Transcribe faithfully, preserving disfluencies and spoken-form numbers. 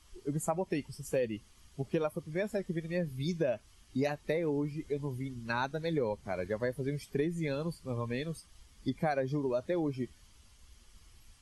eu me sabotei com essa série. Porque ela foi a primeira série que eu vi na minha vida. E até hoje eu não vi nada melhor, cara. Já vai fazer uns treze anos, mais ou menos. E, cara, juro, até hoje...